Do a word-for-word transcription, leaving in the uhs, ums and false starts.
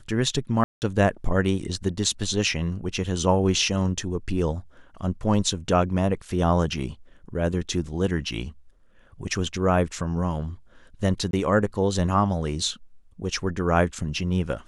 characteristic mark of that party is the disposition which it has always shown to appeal, on points of dogmatic theology, rather to the liturgy, which was derived from Rome, than to the articles and homilies, which were derived from Geneva.